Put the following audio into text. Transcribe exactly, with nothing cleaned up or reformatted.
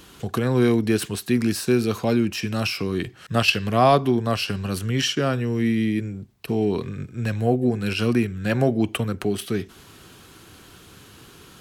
Okrenuli je gdje smo stigli sve zahvaljujući našoj, našem radu, našem razmišljanju i to ne mogu, ne želim, ne mogu, to ne postoji.